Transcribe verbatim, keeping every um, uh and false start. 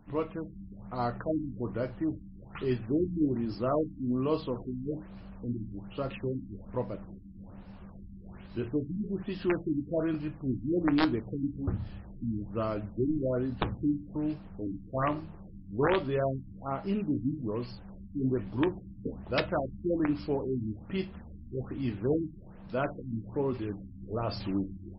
protests are counterproductive as they will result in loss of life and the destruction of property. The security situation currently prevailing in the country is uh, generally peaceful and calm, though there are individuals in the group that are calling for a repeat of events that unfolded last week.